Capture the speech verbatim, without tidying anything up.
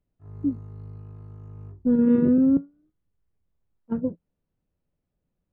うん。うーん。なる